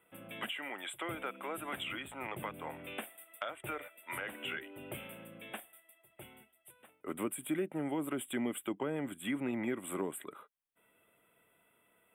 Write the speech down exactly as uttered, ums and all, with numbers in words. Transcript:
Почему не стоит откладывать жизнь на потом? Автор Мэг Джей. В двадцатилетнем возрасте мы вступаем в дивный мир взрослых.